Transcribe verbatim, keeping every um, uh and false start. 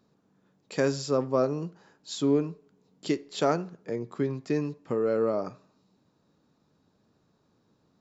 Kesavan Soon Kit Chan and Quentin Pereira